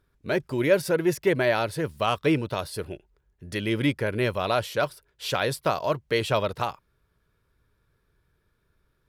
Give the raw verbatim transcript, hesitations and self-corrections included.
میں courier service کے معیار سے واقعی متاثر ہوں۔ ڈیلیوری کرنے والا شخص شائستہ اور پیشہ ور تھا۔